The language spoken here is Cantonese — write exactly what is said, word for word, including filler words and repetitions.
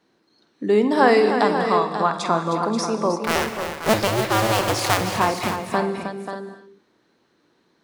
亂去銀行或財務公司報到，影響你的信貸評分。